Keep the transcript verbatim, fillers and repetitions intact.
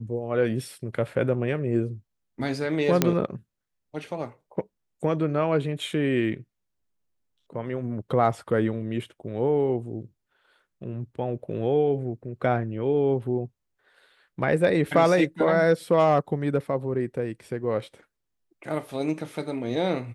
Bom, olha isso, no café da manhã mesmo. Mas é Quando mesmo, não, pode falar. qu- quando não, a gente come um clássico aí, um misto com ovo, um pão com ovo, com carne e ovo. Mas aí, Carne fala aí, seca, qual né? é a sua comida favorita aí que você gosta? Cara, falando em café da manhã.